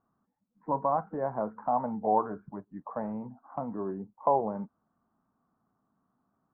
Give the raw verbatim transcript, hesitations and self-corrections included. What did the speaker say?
Slovakia has common borders with Ukraine, Hungary, Poland,